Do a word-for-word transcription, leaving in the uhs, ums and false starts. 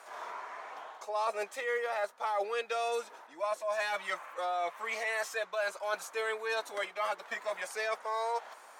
Cloth interior, has power windows. You also have your uh, free handset buttons on the steering wheel to where you don't have to pick up your cell phone.